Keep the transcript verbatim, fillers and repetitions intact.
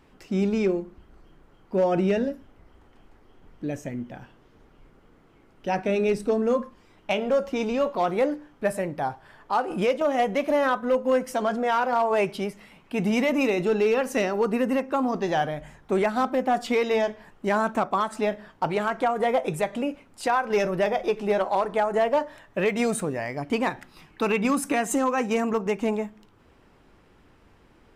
थीलियो chorial placenta. क्या कहेंगे इसको हम लोग? एंडोथीलियो कोरियल प्लेसेंटा। अब ये जो है दिख रहे हैं आप लोग को, एक समझ में आ रहा होगा एक चीज कि धीरे धीरे जो लेयर्स हैं वो धीरे धीरे कम होते जा रहे हैं। तो यहाँ पे था छह लेयर, यहाँ था पांच लेयर, अब यहाँ क्या हो जाएगा? एग्जैक्टली चार लेयर हो जाएगा, एक लेयर और क्या हो जाएगा? रिड्यूस हो जाएगा। ठीक है, तो रिड्यूस कैसे होगा ये हम लोग देखेंगे।